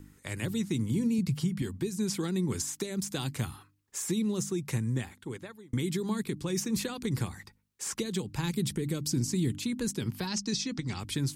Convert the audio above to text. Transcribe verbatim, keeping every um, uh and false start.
and everything you need to keep your business running with Stamps dot com. Seamlessly connect with every major marketplace and shopping cart. Schedule package pickups and see your cheapest and fastest shipping options